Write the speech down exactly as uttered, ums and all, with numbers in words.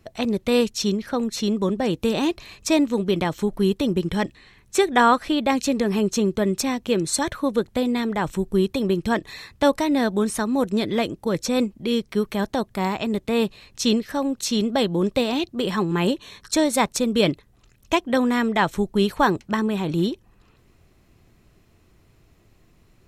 N T chín không chín bốn bảy T S trên vùng biển đảo Phú Quý, tỉnh Bình Thuận. Trước đó, khi đang trên đường hành trình tuần tra kiểm soát khu vực Tây Nam đảo Phú Quý, tỉnh Bình Thuận, tàu K N bốn sáu một nhận lệnh của trên đi cứu kéo tàu cá N T chín không chín bảy bốn T S bị hỏng máy, trôi dạt trên biển, cách Đông Nam đảo Phú Quý khoảng ba mươi hải lý.